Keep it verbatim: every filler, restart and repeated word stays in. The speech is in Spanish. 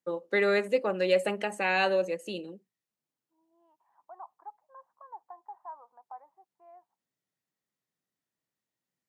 pero es de cuando ya están casados y así, ¿no? Sí, bueno, creo que no es cuando están casados, me parece que es